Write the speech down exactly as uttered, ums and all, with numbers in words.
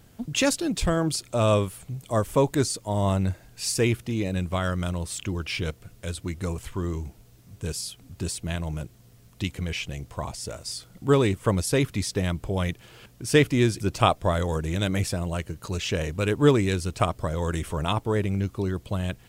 Just in terms of our focus on safety and environmental stewardship as we go through this dismantlement decommissioning process. Really, from a safety standpoint, safety is the top priority, and that may sound like a cliche, but it really is a top priority for an operating nuclear plant